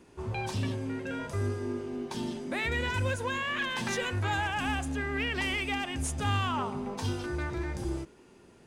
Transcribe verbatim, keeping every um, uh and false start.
Baby, that was when action first really got its start.